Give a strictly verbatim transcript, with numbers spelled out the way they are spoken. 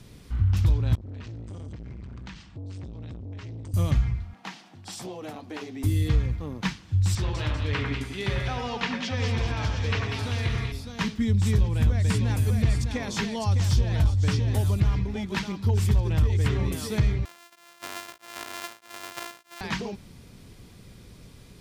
Slow down, baby. Slow down, baby. Uh. Slow down, baby. Yeah. Uh. Slow down, baby. Yeah. L L Cool J in the house, baby. E P M D in effect, snapping next, cash and large checks. All but non-believers can code get the dick, you know what I'm saying?